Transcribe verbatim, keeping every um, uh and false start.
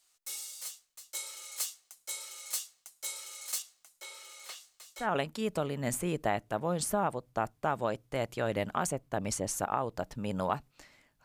Olen kiitollinen siitä, että voin saavuttaa tavoitteet, joiden asettamisessa autat minua.